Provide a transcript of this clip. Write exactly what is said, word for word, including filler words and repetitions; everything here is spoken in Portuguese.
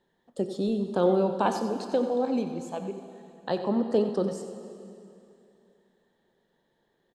Aqui, então eu passo muito tempo ao ar livre, sabe. Aí como tem todo esse